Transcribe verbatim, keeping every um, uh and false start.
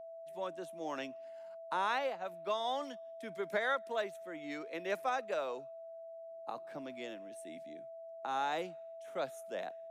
point this morning, I have gone to prepare a place for you, and if I go, I'll come again and receive you. I trust that.